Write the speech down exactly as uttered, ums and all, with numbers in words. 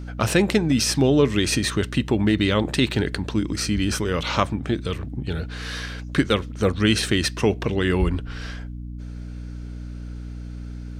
I think in these smaller races where people maybe aren't taking it completely seriously or haven't put their, you know, put their, their race face properly on,